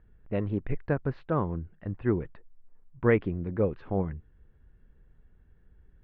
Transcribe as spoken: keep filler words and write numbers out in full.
Then he picked up a stone and threw it, breaking the goat's horn.